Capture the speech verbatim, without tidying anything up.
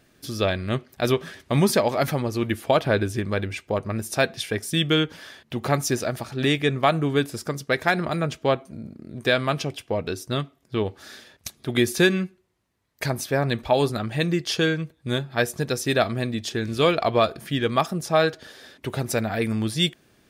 zu sein, ne? Also man muss ja auch einfach mal so die Vorteile sehen bei dem Sport. Man ist zeitlich flexibel, du kannst dir es einfach legen, wann du willst. Das kannst du bei keinem anderen Sport, der Mannschaftssport ist, ne? So, du gehst hin, kannst während den Pausen am Handy chillen, ne? Heißt nicht, dass jeder am Handy chillen soll, aber viele machen es halt. Du kannst deine eigene Musik